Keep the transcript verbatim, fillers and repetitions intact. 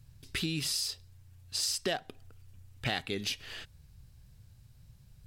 piece step package.